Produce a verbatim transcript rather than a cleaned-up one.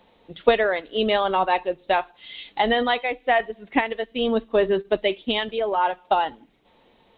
and Twitter and email and all that good stuff. And then, like I said, this is kind of a theme with quizzes, but they can be a lot of fun.